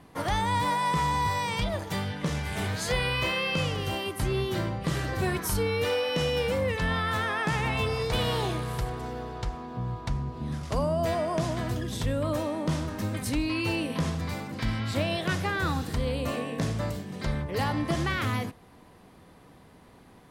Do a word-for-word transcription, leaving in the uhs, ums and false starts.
J'ai dit, veux-tu un livre? Aujourd'hui, j'ai rencontré l'homme de ma vie.